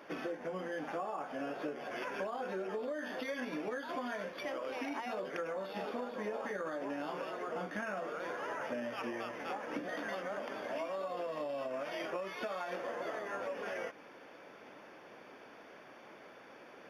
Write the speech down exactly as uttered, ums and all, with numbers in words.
He said, come over here and talk. And I said, well, I'll do it. But where's Jenny? Where's my seatbelt girl? She's supposed to be up here right now. I'm kind of... Thank you. Oh, I need both sides.